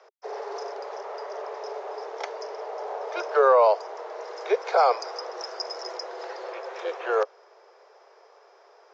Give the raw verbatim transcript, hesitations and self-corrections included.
Good girl. Good come. Good girl.